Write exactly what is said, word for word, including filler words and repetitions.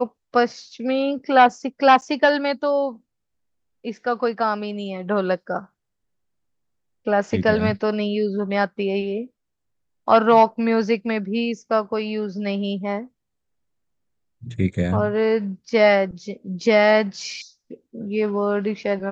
तो पश्चिमी classic classical में तो इसका कोई काम ही नहीं है, ढोलक का। ठीक क्लासिकल है। में तो नहीं यूज में आती है ये। और रॉक म्यूजिक में भी इसका कोई यूज नहीं है। ठीक है। और जैज जैज, ये वर्ड शायद मैं